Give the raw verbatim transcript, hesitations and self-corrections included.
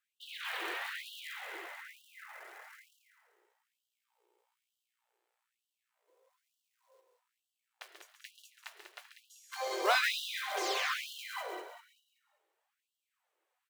Ready.